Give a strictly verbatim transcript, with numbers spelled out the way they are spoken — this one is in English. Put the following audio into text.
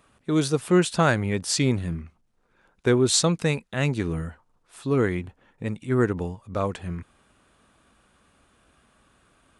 It was the first time he had seen him. There was something angular, flurried, and irritable about him.